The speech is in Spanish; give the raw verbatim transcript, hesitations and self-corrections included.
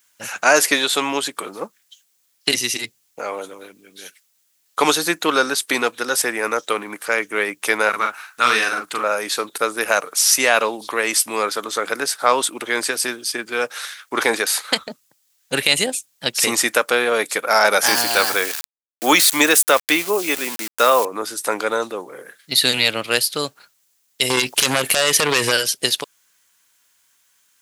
Ah, es que ellos son músicos, ¿no? Sí, sí, sí. Ah, bueno, bien, bien, bien. ¿Cómo se titula el spin-off de la serie anatómica de Grey que narra la vida de la doctora Addison tras dejar Seattle, Grace, mudarse a Los Ángeles? House, urgencias, sí, sí, urgencias. ¿Urgencias? Okay. Sin cita previa, Becker. Ah, era sin ah. cita previa. Uy, mira, está Pigo y el invitado. Nos están ganando, güey. Y se unieron resto. Eh, ¿Qué marca de cervezas es?